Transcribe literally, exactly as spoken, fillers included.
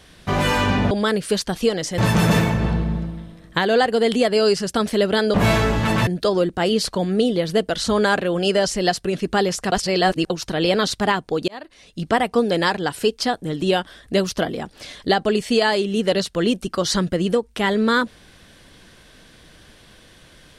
Manifestaciones en... A lo largo del día de hoy se están celebrando en todo el país con miles de personas reunidas en las principales capitales australianas para apoyar y para condenar la fecha del Día de Australia. La policía y líderes políticos han pedido calma